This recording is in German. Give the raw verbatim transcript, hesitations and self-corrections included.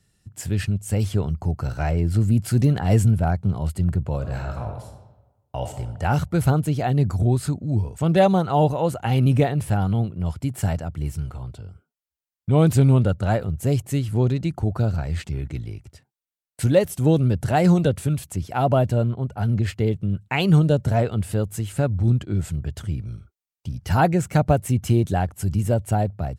zwischen Zeche und Kokerei sowie zu den Eisenwerken aus dem Gebäude heraus. Auf dem Dach befand sich eine große Uhr, von der man auch aus einiger Entfernung noch die Zeit ablesen konnte. neunzehnhundertdreiundsechzig wurde die Kokerei stillgelegt. Zuletzt wurden mit dreihundertfünfzig Arbeitern und Angestellten hundertdreiundvierzig Verbundöfen betrieben. Die Tageskapazität lag zu dieser Zeit bei